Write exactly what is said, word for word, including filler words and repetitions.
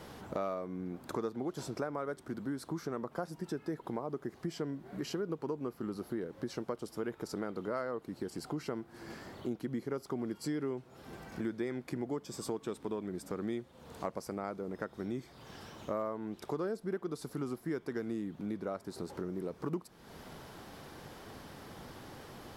Um, tako da mogoče sem tle malo več pridobil izkušenj, ampak kar se tiče teh komadov, ki jih pišem, je še vedno podobno filozofije. Pišem pač o stvarih, ki se meni dogajajo, ki jih jaz izkušam in ki bi jih rad skomuniciral ljudem, ki mogoče se soočajo s podobnimi stvarmi ali pa se najdejo nekako v njih. Um, tako da jaz bi rekel, da se filozofija tega ni, ni drastično spremenila. Produkt